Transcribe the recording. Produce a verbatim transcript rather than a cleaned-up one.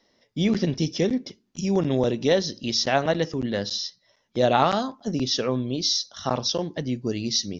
Yiwet n tikkelt, yiwen n urgaz yesɛa ala tullas, yerɣa ad yesɛu mmi-s xersum ad d-yeggri yisem-is.